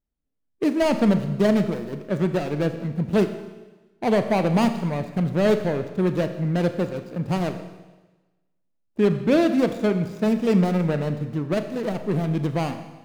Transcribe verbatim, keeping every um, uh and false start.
is not so much denigrated as regarded as incomplete, although Father Maximus comes very close to rejecting metaphysics entirely. The ability of certain saintly men and women to directly apprehend the divine